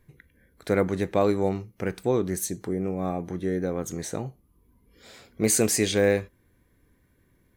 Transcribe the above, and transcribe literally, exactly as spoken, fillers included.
ktorá bude palivom pre tvoju disciplínu a bude jej dávať zmysel. Myslím si, že